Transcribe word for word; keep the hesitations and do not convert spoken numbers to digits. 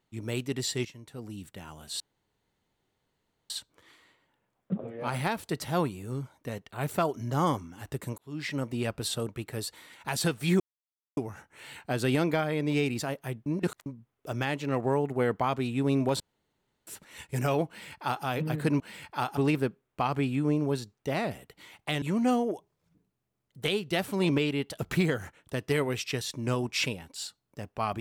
you made the decision to leave Dallas. Oh, yeah. I have to tell you that I felt numb at the conclusion of the episode because as a viewer, as a young guy in the eighties, I, I didn't imagine a world where Bobby Ewing wasn't, you know, I, I, mm. I couldn't uh, believe that Bobby Ewing was dead. And, you know, they definitely made it appear that there was just no chance that Bobby